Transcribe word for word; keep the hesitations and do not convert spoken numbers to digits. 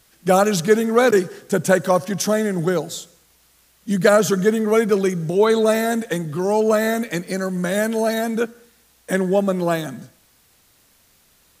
God is getting ready to take off your training wheels. You guys are getting ready to leave boy land and girl land and inner man land and woman land.